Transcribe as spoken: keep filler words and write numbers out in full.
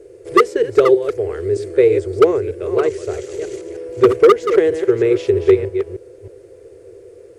This adult form is phase one of the life cycle. The first transformation begins.